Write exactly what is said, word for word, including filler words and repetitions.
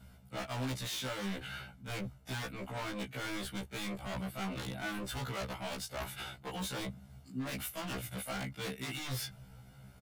Like, I wanted to show the dirt and grime that goes with being part of a family and talk about the hard stuff, but also make fun of the fact that it is